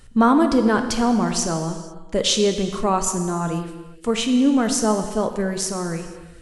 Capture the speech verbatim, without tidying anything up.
Mama did not tell Marcella that she had been cross and naughty, for she knew Marcella felt very sorry.